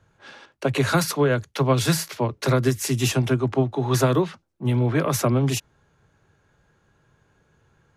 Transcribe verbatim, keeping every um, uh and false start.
Takie hasło jak Towarzystwo Tradycji dziesiątego Pułku Huzarów, nie mówię o samym dziesiątym